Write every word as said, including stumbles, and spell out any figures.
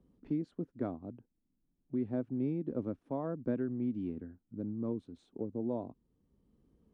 peace with God, we have need of a far better mediator than Moses or the law.